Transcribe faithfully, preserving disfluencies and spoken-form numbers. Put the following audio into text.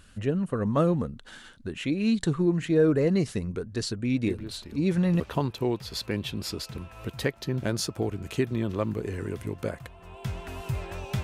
for a moment that she, to whom she owed anything but disobedience, even in a contoured suspension system, protecting and supporting the kidney and lumbar area of your back.